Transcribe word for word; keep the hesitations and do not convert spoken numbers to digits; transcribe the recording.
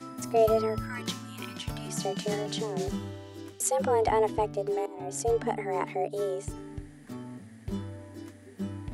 greeted her cordially and introduced her to her chum. Simple and unaffected manners soon put her at her ease.